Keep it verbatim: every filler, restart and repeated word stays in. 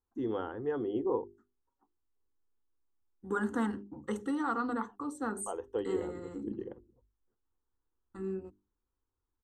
Y más, es mi amigo. Bueno, está bien. Estoy agarrando las cosas. Vale, estoy llegando, estoy eh, llegando.